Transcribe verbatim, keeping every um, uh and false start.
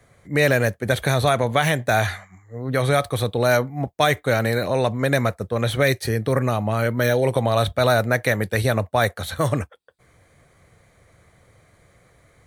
mieleen, että pitäisiköhän Saipan vähentää, jos jatkossa tulee paikkoja, niin olla menemättä tuonne Sveitsiin turnaamaan ja meidän ulkomaalaispelaajat näkee, miten hieno paikka se on.